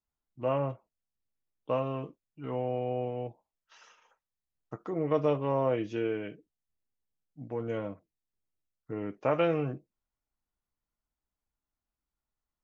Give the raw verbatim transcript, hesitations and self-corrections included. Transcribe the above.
나 나 요 가끔 가다가 이제 뭐냐 그 다른